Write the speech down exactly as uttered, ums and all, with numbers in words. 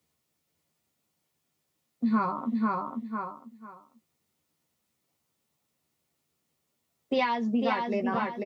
हाँ हाँ हाँ हाँ। प्याज भी काट प्याज भी लेना। काट